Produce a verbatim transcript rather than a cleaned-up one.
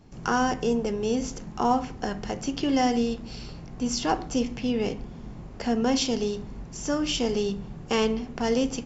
are in the midst of a particularly disruptive period, commercially, socially, and politically.